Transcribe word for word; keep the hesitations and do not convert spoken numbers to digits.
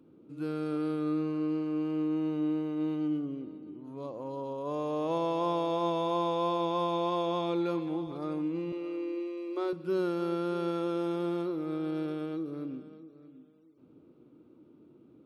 وآل محمد